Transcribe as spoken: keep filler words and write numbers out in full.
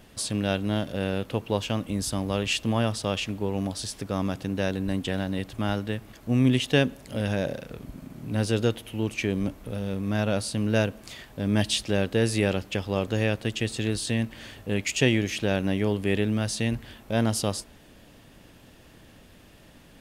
Simlərinə e, toplaşan insanlar ictimai asayişin qorunması istiqamətində əlindən gələni etməlidir. Ümumilikdə e, nəzərdə tutulur ki, e, mərasimlər e, məscidlərdə, ziyarətgahlarda həyata keçirilsin, e, küçə yürüyüşlərinə yol verilməsin və ən əsas